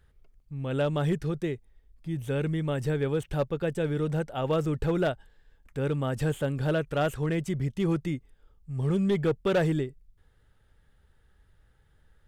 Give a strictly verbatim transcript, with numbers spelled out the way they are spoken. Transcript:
मला माहित होते की जर मी माझ्या व्यवस्थापकाच्या विरोधात आवाज उठवला तर माझ्या संघाला त्रास होण्याची भीती होती, म्हणून मी गप्प राहिले.